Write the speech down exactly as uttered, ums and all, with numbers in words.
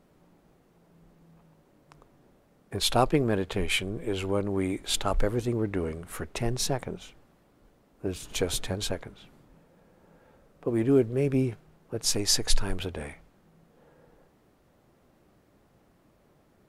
And stopping meditation is when we stop everything we're doing for ten seconds. It's just ten seconds. But we do it maybe, let's say, six times a day.